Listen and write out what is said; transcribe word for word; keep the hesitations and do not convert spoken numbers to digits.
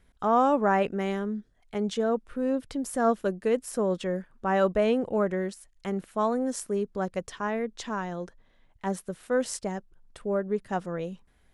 "All right, ma'am," and Joe proved himself a good soldier by obeying orders and falling asleep like a tired child as the first step toward recovery.